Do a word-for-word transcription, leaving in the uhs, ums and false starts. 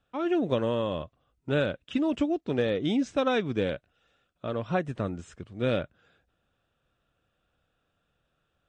大丈夫かなね、昨日ちょこっとね、インスタライブで、あの、入ってたんですけどね、